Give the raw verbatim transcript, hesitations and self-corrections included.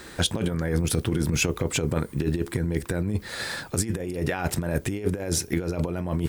Ezt nagyon nehéz most a turizmussal kapcsolatban ugye egyébként még tenni. Az idei egy átmeneti év, de ez igazából nem a mi